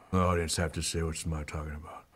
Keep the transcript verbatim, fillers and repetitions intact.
The audience have to say what smart talking about.